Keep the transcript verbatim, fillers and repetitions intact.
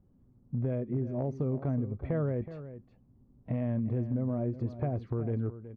that is also kind of a parrot and has memorized his password and